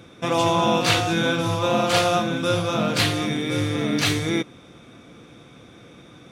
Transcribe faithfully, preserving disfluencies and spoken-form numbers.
را به دلبرم ببری